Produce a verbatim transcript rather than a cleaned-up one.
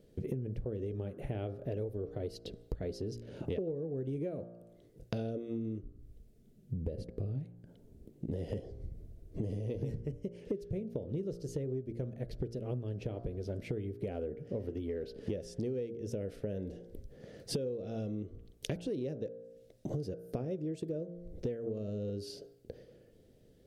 inventory they might have at overpriced prices, yeah. or where do you go? Um, Best Buy. It's painful. Needless to say, we've become experts at online shopping, as I'm sure you've gathered over the years. Yes, Newegg is our friend. So, um, actually, yeah, the, what was it, five years ago, there was